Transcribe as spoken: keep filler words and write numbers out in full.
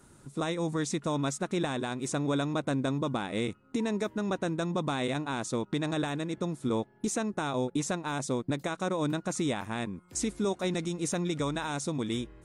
Flyover si Thomas nakilala ang isang walang matandang babae. Tinanggap ng matandang babae ang aso, pinangalanan itong Flock. Isang tao, isang aso, nagkakaroon ng kasiyahan. Si Flock ay naging isang ligaw na aso muli.